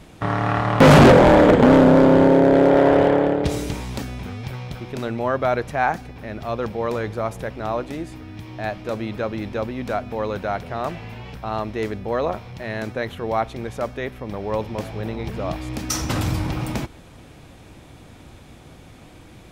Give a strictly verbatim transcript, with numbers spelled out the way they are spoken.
You can learn more about Attack and other Borla exhaust technologies at w w w dot borla dot com. I'm David Borla, and thanks for watching this update from the world's most winning exhaust.